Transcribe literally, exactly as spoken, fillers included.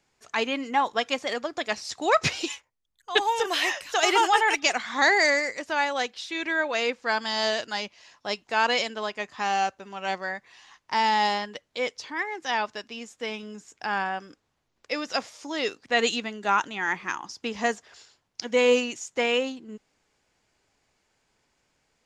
I didn't know. Like I said, it looked like a scorpion. Oh my god. So I didn't want her to get hurt. So I like shooed her away from it and I like got it into like a cup and whatever. And it turns out that these things, um, it was a fluke that it even got near our house because they stay